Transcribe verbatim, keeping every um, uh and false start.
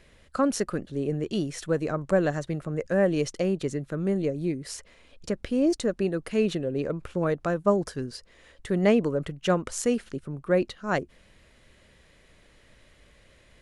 Consequently, in the East, where the umbrella has been from the earliest ages in familiar use, it appears to have been occasionally employed by vaulters, to enable them to jump safely from great height.